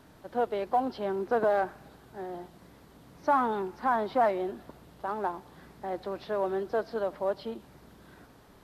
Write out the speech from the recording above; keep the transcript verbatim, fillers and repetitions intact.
特别恭请这个呃上灿下云长老来主持我们这次的佛七。